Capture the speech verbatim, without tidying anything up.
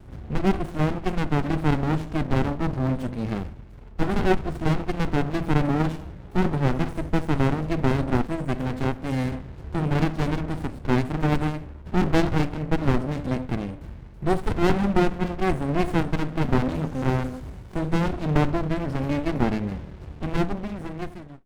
मगर इस्लाम के नाकाबिल फरमोश के दौरों को भूल चुकी है। अगर एक इस्लाम के नाकाबिल फरमोश और बहादुर सिपा सलारों की बायोग्राफीज देखना चाहते हैं तो हमारे चैनल को सब्सक्राइब करवा दें और बेल आइकन पर लाजमी क्लिक करें। दोस्तों, और हम बात करेंगे जंगी सल्तनत के बानी हुक्मरान सुल्तान इमादुद्दीन जंगी के बारे में। इमादुद्दीन जंगी से